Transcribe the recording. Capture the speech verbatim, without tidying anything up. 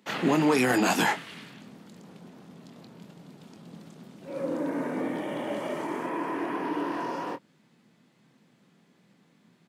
one way or another.